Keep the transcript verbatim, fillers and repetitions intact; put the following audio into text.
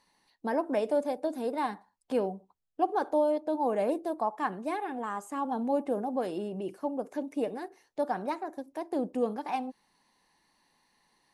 Mà lúc đấy tôi thấy tôi thấy là kiểu lúc mà tôi tôi ngồi đấy tôi có cảm giác rằng là sao mà môi trường nó bị bị không được thân thiện á. Tôi cảm giác là cái, cái từ trường các em